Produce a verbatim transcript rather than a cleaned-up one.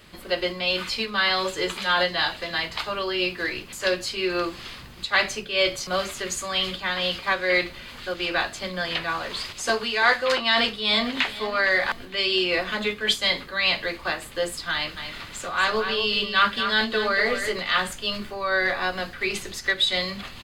that have been made, two miles is not enough, and I totally agree. So to try to get most of Saline County covered, it'll be about ten million dollars. So we are going out again for the one hundred percent grant request this time. So I will be knocking on doors and asking for um, a pre-subscription